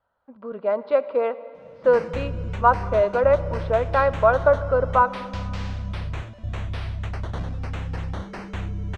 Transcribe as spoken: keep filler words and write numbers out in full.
भुरग्यांचे खेळ, सर्ती वा खेळगडे कुशळटाय बळकट करपाक